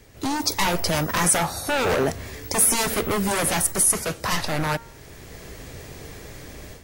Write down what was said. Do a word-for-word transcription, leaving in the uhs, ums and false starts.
each item as a whole to see if it reveals a specific pattern or